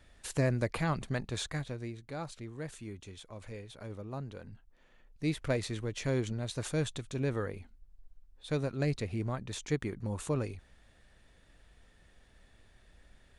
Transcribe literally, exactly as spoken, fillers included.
If then the Count meant to scatter these ghastly refuges of his over London, these places were chosen as the first of delivery, so that later he might distribute more fully.